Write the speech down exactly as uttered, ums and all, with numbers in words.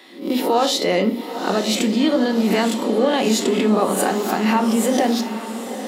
nicht vorstellen. Aber die Studierenden, die während Corona ihr Studium bei uns angefangen haben, die sind da nicht